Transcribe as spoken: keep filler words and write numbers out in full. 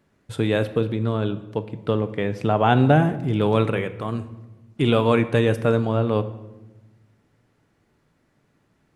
Eso ya después vino el poquito lo que es la banda y luego el reggaetón. Y luego ahorita ya está de moda lo...